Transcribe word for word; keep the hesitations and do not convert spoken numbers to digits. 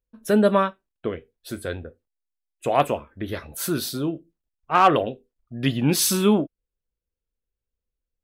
真的吗？对，是真的。爪爪两次失误，阿龙零失误。